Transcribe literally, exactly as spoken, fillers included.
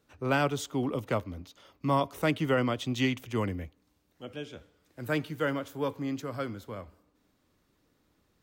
Lauder School of Government. Mark, thank you very much indeed for joining me. My pleasure. And thank you very much for welcoming me into your home as well.